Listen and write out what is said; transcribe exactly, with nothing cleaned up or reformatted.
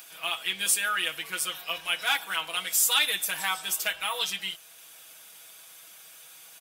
uh, in this area because of, of my background, but I'm excited to have this technology be